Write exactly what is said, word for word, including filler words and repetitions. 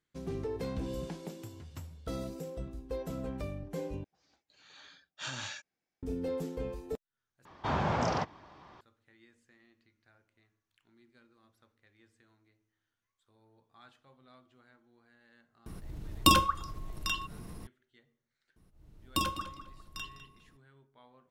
सब खैरियत से हैं, ठीक ठाक हैं। उम्मीद कर दूँ आप सब खैरियत से होंगे। सो so, आज का व्लॉग जो है वो है आ, एक मैंने गिफ्ट किया है। जो इशू है वो पावर